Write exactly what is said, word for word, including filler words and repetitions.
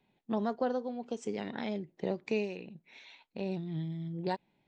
No me acuerdo cómo que se llama él. Creo que em, Jack.